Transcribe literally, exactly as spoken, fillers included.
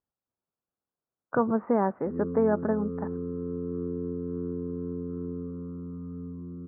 ¿Cómo se hace? Eso te iba a preguntar.